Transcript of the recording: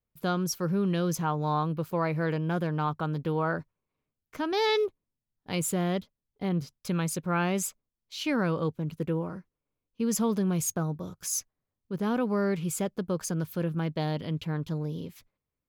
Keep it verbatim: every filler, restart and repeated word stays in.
thumbs for who knows how long before I heard another knock on the door. "Come in," I said, and, to my surprise, Shiro opened the door. He was holding my spell books. Without a word, he set the books on the foot of my bed and turned to leave.